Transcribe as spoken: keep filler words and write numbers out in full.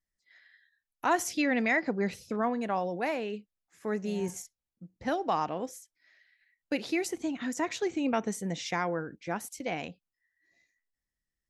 Us here in America, we're throwing it all away for these yeah. pill bottles. But here's the thing. I was actually thinking about this in the shower just today.